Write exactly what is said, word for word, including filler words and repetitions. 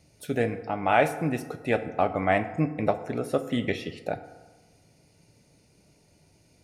Zu den am meisten diskutierten Argumenten in der Philosophiegeschichte.